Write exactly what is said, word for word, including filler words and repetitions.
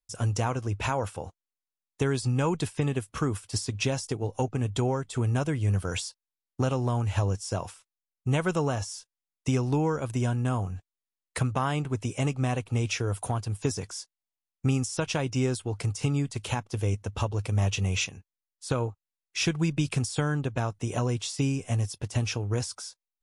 is undoubtedly powerful, there is no definitive proof to suggest it will open a door to another universe, let alone hell itself. Nevertheless, the allure of the unknown, combined with the enigmatic nature of quantum physics, means such ideas will continue to captivate the public imagination. So, should we be concerned about the L H C and its potential risks?